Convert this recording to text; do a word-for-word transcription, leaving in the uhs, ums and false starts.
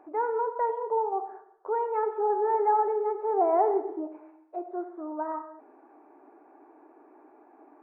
但侬答应过我，可以让小时来屋里向吃饭的事体，还做数伐？